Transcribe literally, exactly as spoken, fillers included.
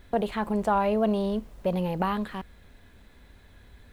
สวัสดีค่ะคุณจอยวันนี้เป็นยังไงบ้างคะ